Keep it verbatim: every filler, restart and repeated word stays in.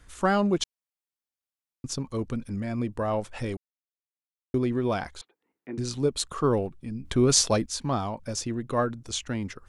frown which some open and manly brow of Hay really relaxed, and his lips curled into a slight smile as he regarded the stranger.